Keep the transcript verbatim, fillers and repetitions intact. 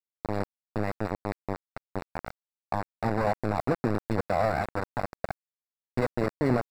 overall not looking where they are at. Yeah, you're pretty much